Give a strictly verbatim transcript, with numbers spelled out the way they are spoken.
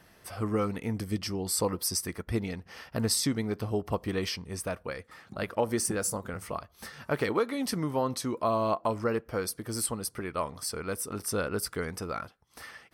her own individual solipsistic opinion and assuming that the whole population is that way. Like, obviously that's not going to fly. Okay, we're going to move on to our, our Reddit post because this one is pretty long. So let's let's uh, let's go into that.